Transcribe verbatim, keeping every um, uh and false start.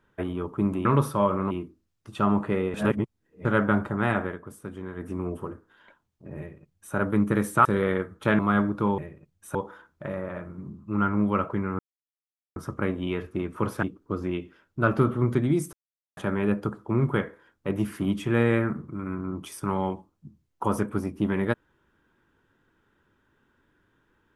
io, quindi non lo so, non ho- diciamo che mi piacerebbe anche a me avere questo genere di nuvole. Eh, sarebbe interessante, cioè non ho mai avuto eh, so- ehm, una nuvola, quindi non, non saprei dirti, forse è così. Dal tuo punto di vista, cioè, mi hai detto che comunque è difficile, mh, ci sono cose positive e negative.